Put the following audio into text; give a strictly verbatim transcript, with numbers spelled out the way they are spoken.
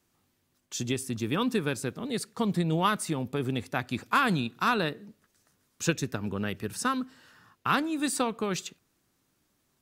trzydziesty dziewiąty werset, on jest kontynuacją pewnych takich ani, ale przeczytam go najpierw sam. Ani wysokość,